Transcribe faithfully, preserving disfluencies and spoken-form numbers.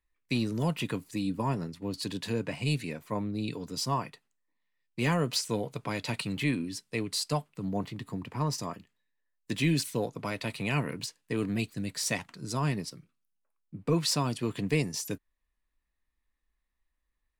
The logic of the violence was to deter behavior from the other side. The Arabs thought that by attacking Jews, they would stop them wanting to come to Palestine. The Jews thought that by attacking Arabs, they would make them accept Zionism. Both sides were convinced that